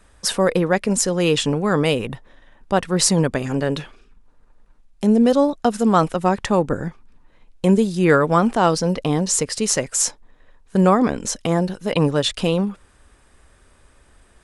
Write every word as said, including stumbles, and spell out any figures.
for a reconciliation were made, but were soon abandoned. In the middle of the month of October, in the year one thousand sixty-six, the Normans and the English came